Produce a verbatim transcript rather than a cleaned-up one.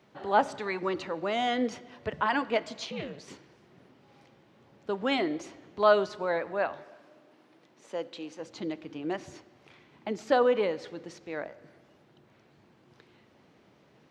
blustery winter wind, but I don't get to choose. The wind blows where it will, said Jesus to Nicodemus, and so it is with the Spirit.